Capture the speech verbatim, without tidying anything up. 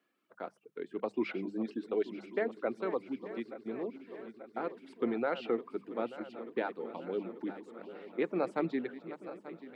подкасты. То есть вы послушали, не занесли сто восемьдесят пять, в конце у вас будет десять минут от вспоминашек двадцать пятого, по-моему, выпуска. И это на самом деле